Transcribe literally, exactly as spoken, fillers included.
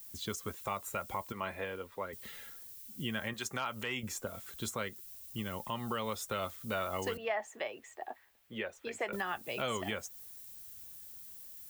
It's just with thoughts that popped in my head of like, you know, and just not vague stuff, just like, you know, umbrella stuff that I would. So yes, vague stuff. Yes. Vague you said stuff. Not vague oh, stuff. Oh, yes.